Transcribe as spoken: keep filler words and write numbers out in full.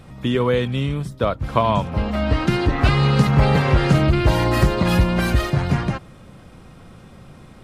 พี โอ เอ นิวส์ ดอท คอม